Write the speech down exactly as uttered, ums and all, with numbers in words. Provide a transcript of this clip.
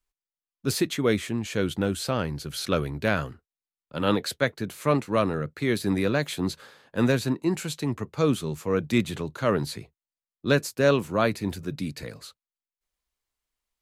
The situation shows no signs of slowing down. An unexpected front-runner appears in the elections, and there's an interesting proposal for a digital currency. Let's delve right into the details.